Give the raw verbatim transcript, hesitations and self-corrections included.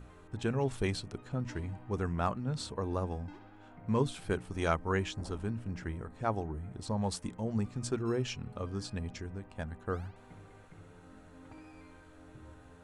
The general face of the country, whether mountainous or level, most fit for the operations of infantry or cavalry, is almost the only consideration of this nature that can occur.